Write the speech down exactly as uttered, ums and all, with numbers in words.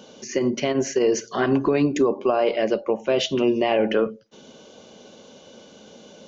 sentences I'm going to apply as a professional narrator.